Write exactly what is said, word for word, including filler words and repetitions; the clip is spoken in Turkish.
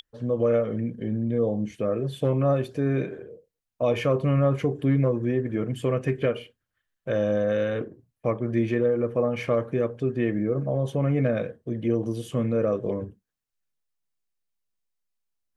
Aslında bayağı ün- ünlü olmuşlardı. Sonra işte Ayşe Hatun Önal çok duymadı diye biliyorum. Sonra tekrar eee, farklı D J'lerle falan şarkı yaptı diye biliyorum. Ama sonra yine yıldızı söndü herhalde onun.